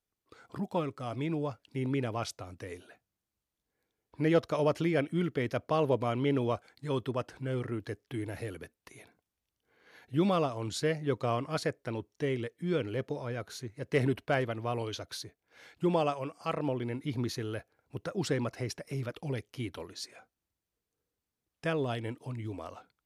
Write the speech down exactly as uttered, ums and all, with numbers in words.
Rukoilkaa minua, niin minä vastaan teille. Ne, jotka ovat liian ylpeitä palvomaan minua, joutuvat nöyryytettyinä helvettiin. Jumala on se, joka on asettanut teille yön lepoajaksi ja tehnyt päivän valoisaksi. Jumala on armollinen ihmisille, mutta useimmat heistä eivät ole kiitollisia. Tällainen on Jumala.